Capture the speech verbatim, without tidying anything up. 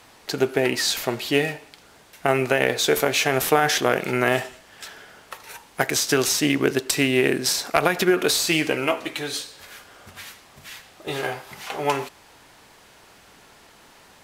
to the base from here and there. So if I shine a flashlight in there, I can still see where the T is. I like to be able to see them, not because, you know, I want